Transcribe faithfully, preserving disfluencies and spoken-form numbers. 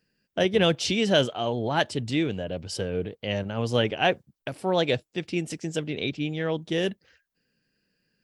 like, you know, cheese has a lot to do in that episode. And I was like, I, for like a fifteen, sixteen, seventeen, eighteen year old kid,